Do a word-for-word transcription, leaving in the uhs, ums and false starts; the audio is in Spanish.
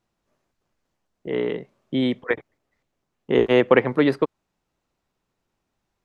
Eh, y por ej eh, por ejemplo, yo esco